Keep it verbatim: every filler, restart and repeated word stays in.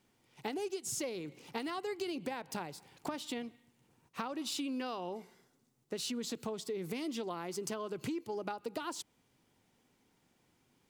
And they get saved, and now they're getting baptized. Question, how did she know that she was supposed to evangelize and tell other people about the gospel?